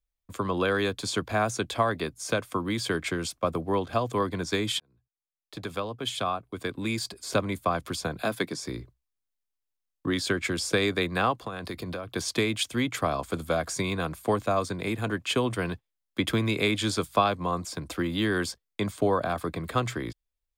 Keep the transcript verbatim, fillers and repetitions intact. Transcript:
for malaria to surpass a target set for researchers by the World Health Organization to develop a shot with at least seventy-five percent efficacy. Researchers say they now plan to conduct a stage three trial for the vaccine on four thousand eight hundred children between the ages of five months and three years in four African countries,